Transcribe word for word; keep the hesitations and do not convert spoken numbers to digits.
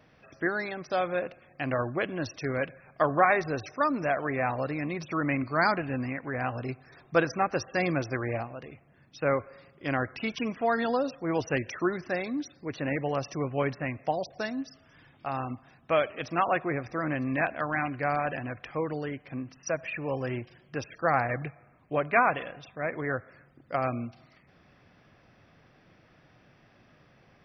experience of it and our witness to it arises from that reality and needs to remain grounded in the reality, but it's not the same as the reality. So in our teaching formulas, we will say true things, which enable us to avoid saying false things. Um, but it's not like we have thrown a net around God and have totally conceptually described what God is, right? We are um,